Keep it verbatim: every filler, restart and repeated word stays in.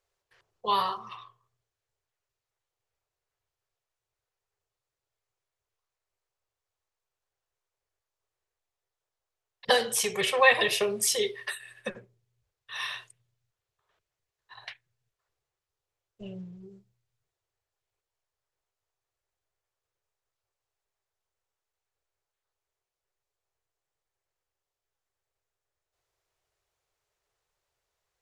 哇，那岂不是会很生气？嗯，